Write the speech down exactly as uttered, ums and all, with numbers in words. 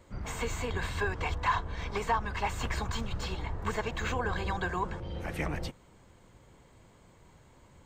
Cessez le feu, Delta. Les armes classiques sont inutiles. Vous avez toujours le rayon de l'aube? Affirmatif.